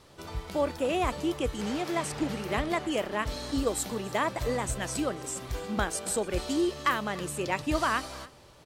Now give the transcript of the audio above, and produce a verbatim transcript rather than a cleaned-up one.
Porque he aquí que tinieblas cubrirán la tierra y oscuridad las naciones, mas sobre ti amanecerá Jehová